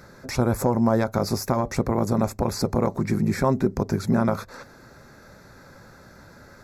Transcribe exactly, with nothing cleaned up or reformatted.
Reforma, jaka została przeprowadzona w Polsce po roku dziewięćdziesiątym, po tych zmianach